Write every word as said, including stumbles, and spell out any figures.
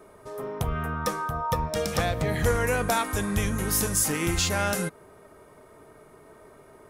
Have you heard about the new sensation?